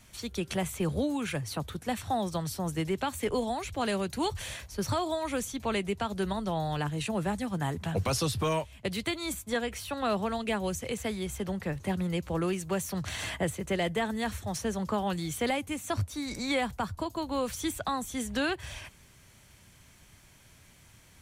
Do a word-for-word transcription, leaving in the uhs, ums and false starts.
trafic est classé rouge sur toute la France dans le sens des départs. C'est orange pour les retours. Ce sera orange aussi pour les départs demain dans la région Auvergne-Rhône-Alpes. On passe au sport. Du tennis, direction Roland-Garros. Et ça y est, c'est donc terminé pour Loïs Boisson. C'était la dernière Française encore en lice. Elle a été sortie hier par Coco Gauff six un, six deux.